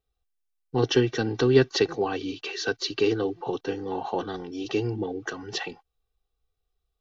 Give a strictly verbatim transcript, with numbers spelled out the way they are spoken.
我最近都一直懷疑其實自己老婆對我可能已經冇感情